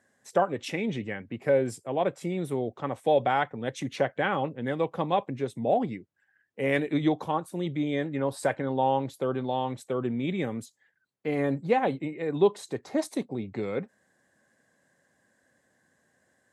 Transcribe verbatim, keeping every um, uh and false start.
starting to change again, because a lot of teams will kind of fall back and let you check down, and then they'll come up and just maul you. And you'll constantly be in, you know, second and longs, third and longs, third and mediums. And yeah, it looks statistically good,